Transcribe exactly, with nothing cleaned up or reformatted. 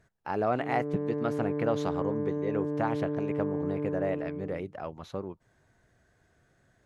لو انا قاعد في البيت مثلا كده وسهران بالليل وبتاع، شغل لي كام اغنيه كده، رايق الامير عيد او مسار.